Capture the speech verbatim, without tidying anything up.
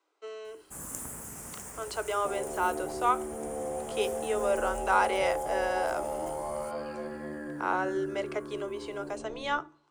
Non ci abbiamo pensato. So che io vorrò andare eh, al mercatino vicino a casa mia